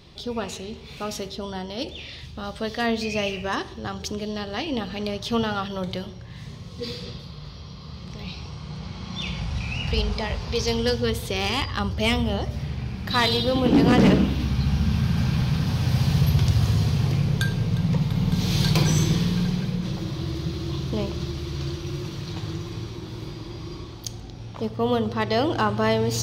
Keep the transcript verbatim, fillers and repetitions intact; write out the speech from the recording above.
खेवबासै गावसोर खेवनानै माबाफोर गाज्रि जायोबा लांफिनगोन नालाय ओंखायनो खेवनाङा होनहरदों प्रिन्टार बेजों लोगोसे ओमफ्राय आङो खारलिबो मोनदों आरो नै बेखौ मोनफादों ओमफ्राय